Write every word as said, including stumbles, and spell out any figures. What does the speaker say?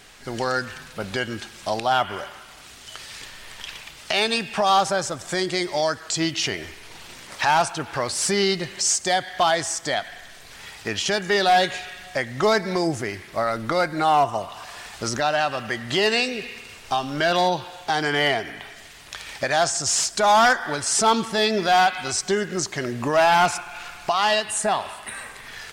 the word but didn't elaborate. Any process of thinking or teaching has to proceed step by step. It should be like a good movie or a good novel. It's got to have a beginning, a middle, and an end. It has to start with something that the students can grasp by itself.